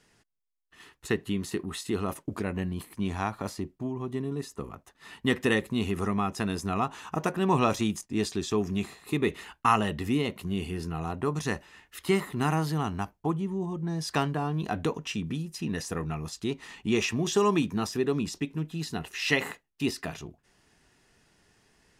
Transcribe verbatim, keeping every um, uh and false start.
Předtím si už stihla v ukradených knihách asi půl hodiny listovat. Některé knihy v hromádce neznala a tak nemohla říct, jestli jsou v nich chyby, ale dvě knihy znala dobře. V těch narazila na podivuhodné, skandální a do očí bijící nesrovnalosti, jež muselo mít na svědomí spiknutí snad všech tiskařů.